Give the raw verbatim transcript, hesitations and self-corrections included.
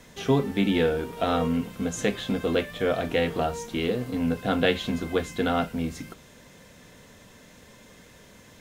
Short video um, from a section of a lecture I gave last year in the Foundations of Western Art Music.